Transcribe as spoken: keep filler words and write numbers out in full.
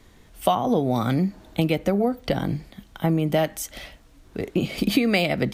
follow one and get their work done. I mean, that's, you may have a